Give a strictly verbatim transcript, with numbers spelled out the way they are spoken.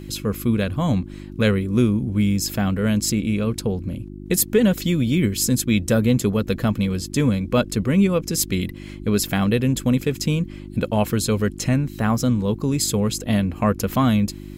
for food at home, Larry Liu, We's founder and C E O, told me. It's been a few years since we dug into what the company was doing, but to bring you up to speed, it was founded in twenty fifteen and offers over ten thousand locally sourced and hard-to-find